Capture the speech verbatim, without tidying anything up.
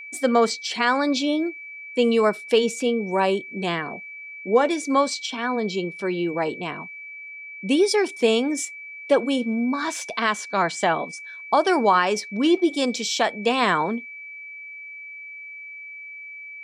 is the most challenging thing you are facing right now? What is most challenging for you right now? These are things that we must ask ourselves. Otherwise, we begin to shut down